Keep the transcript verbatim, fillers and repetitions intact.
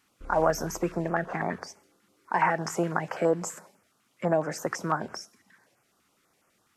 I wasn't speaking to my parents. I hadn't seen my kids in over six months.